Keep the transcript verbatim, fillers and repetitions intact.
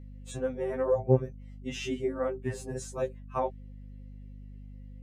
Is it a man or a woman? Is she here on business? Like, how